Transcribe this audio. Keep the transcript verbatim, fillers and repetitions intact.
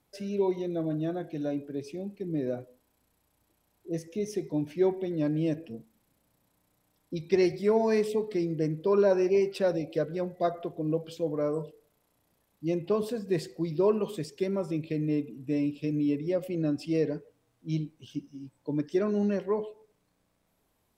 decir hoy en la mañana que la impresión que me da es que se confió Peña Nieto y creyó eso que inventó la derecha de que había un pacto con López Obrador, y entonces descuidó los esquemas de, ingenier de ingeniería financiera y, y, y cometieron un error.